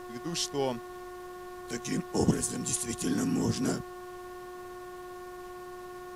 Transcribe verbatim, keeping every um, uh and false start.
в виду, что таким образом действительно можно